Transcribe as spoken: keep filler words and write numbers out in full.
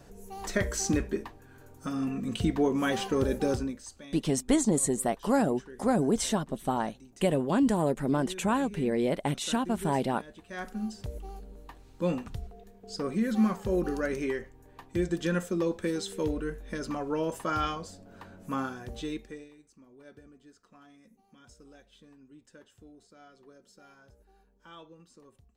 text snippet um, in Keyboard Maestro that doesn't expand. Because businesses that grow, grow with Shopify. Get a one dollar per month trial period at Shopify. Magic happens. Boom. So here's my folder right here. Here's the Jennifer Lopez folder. Has my raw files, my JPEGs, my web images client, my selection, retouch full size, web size, album. So if